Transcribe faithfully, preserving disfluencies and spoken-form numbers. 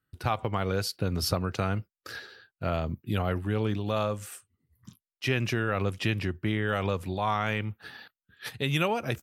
top of my list in the summertime. Um, you know, I really love ginger. I love ginger beer. I love lime. And you know what? I